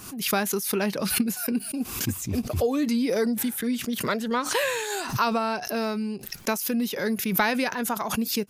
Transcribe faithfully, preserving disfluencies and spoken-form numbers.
Ich weiß, das ist vielleicht auch ein bisschen, ein bisschen oldie, irgendwie fühle ich mich manchmal. Aber ähm, das finde ich irgendwie, weil wir einfach auch nicht